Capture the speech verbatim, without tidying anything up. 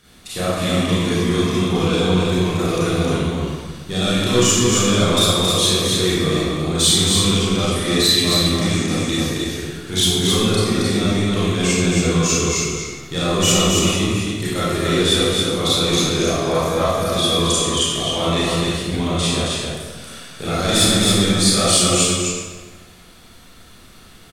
και άπλυνον τον πεδίο του πολέμου με την καταδρεμών, για να λιτώσει τον αιώνα μας από τα ψεύτικα είδωλα, που με σύγχρονες μεταφυγές και μαγνητήρια τα πίθη, χρησιμοποιώντας τη δύναμη των μέσων ενημερώσεως, για να δώσουν αντοχή και καρτερίες για να ξεπασαρίζονται από αθράπτες αρρώστιες, από ανέχεια και μοναξιά, για να χαρίσει την δύναμη της δράσεως